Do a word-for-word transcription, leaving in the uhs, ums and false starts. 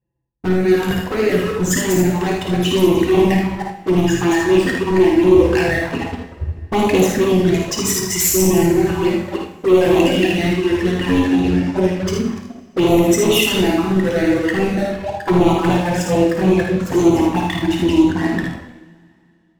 Kweli kusema watu nchini Uganda inafahamika kama Nuru Arabi. Mwaka elfu moja mia tisa tisini na moja wilaya ya Uganda ilianzishwa na bunge la Uganda kama wakala wa serikali ya kufanya mapato nchini Uganda.